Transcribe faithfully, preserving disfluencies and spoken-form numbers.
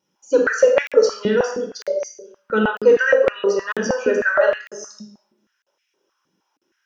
Se presentan cocineros y chefs, con objeto de promocionar sus restaurantes.